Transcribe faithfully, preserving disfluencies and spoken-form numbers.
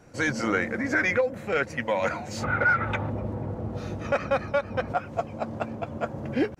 Italy, and he's only gone thirty miles.